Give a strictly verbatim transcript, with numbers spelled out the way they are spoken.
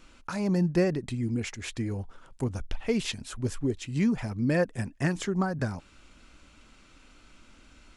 I am indebted to you, Mister Steele, for the patience with which you have met and answered my doubt.